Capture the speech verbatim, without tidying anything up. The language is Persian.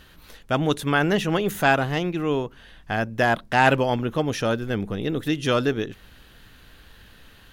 و مطمئنا شما این فرهنگ رو در غرب آمریکا مشاهده نمی‌کنید. یه نکته جالبه،